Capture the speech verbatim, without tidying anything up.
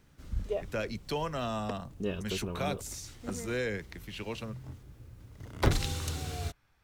את העיתון המשוקץ הזה, כפי שראש הממשלה...